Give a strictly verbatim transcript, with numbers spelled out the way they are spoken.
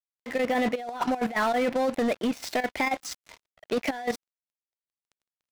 are going to be a lot more valuable than the Easter pets because